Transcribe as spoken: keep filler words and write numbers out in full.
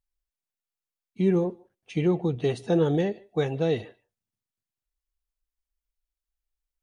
Îro çîrok û destana me wenda ye.